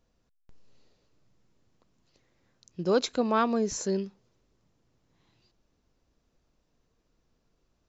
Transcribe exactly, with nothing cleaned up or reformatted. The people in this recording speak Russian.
дочка мама и сын